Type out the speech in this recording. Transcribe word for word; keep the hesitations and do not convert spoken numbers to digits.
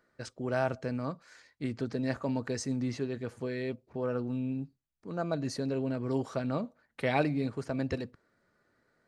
curarte, ¿no? Y tú tenías como que ese indicio de que fue por algún, una maldición de alguna bruja, ¿no? Que alguien justamente le